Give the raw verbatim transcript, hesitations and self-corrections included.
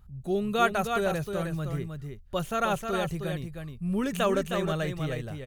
गोंगाट असतो या रेस्टॉरंटमध्ये, पसारा असतो या ठिकाणी, मुळीच आवडत नाही मला इथे यायला.